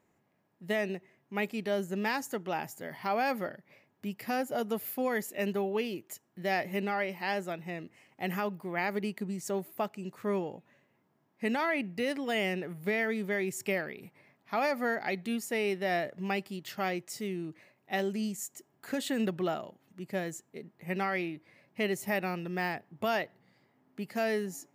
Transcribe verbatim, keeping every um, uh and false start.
Then Mikey does the Master Blaster. However, because of the force and the weight that Hinari has on him and how gravity could be so fucking cruel, Hinari did land very, very scary. However, I do say that Mikey tried to at least cushion the blow because it, Hinari hit his head on the mat. But because